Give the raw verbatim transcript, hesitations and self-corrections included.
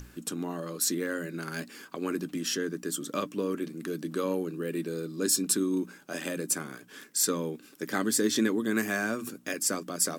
tomorrow. Sierra and I, I wanted to be sure that this was uploaded and good to go and ready to listen to ahead of time. So the conversation that we're going to have at South by Southwest